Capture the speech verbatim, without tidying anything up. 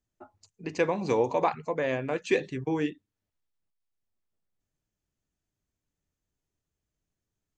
Đi chơi bóng rổ có bạn có bè nói chuyện thì vui.